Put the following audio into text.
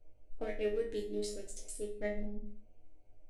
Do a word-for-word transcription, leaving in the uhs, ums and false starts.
for it would be useless to seek for him.